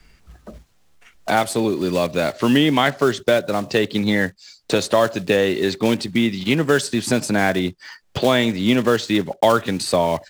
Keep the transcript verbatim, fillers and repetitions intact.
Absolutely love that. For me, my first bet that I'm taking here to start the day is going to be the University of Cincinnati playing the University of Arkansas